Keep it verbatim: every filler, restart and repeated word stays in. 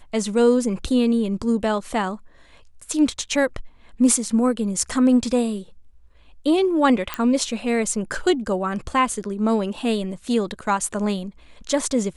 as Rose and Peony and Bluebell fell, seemed to chirp, "Missus Morgan is coming today." Anne wondered how Mister Harrison could go on placidly mowing hay in the field across the lane, just as if